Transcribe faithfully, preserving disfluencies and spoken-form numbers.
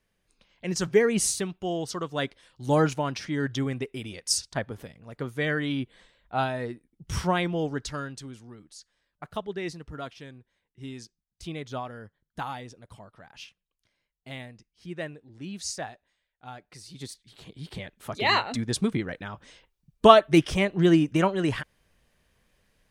And it's a very simple sort of like Lars von Trier doing The Idiots type of thing, like a very uh, primal return to his roots. A couple days into production, his teenage daughter dies in a car crash. And he then leaves set because uh, he just he can't, he can't fucking yeah. do this movie right now. But they can't really, they don't really have